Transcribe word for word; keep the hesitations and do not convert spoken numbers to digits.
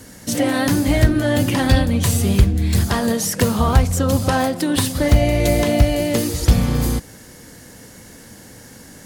Sternenhimmel kann ich sehen, alles gehorcht, sobald du sprichst.